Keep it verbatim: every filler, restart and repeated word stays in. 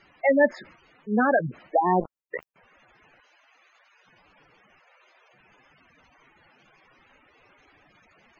And that's not a bad thing.